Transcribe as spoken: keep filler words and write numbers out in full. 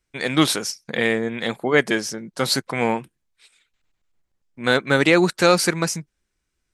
en dulces, en, en juguetes. Entonces, como me, me habría gustado ser más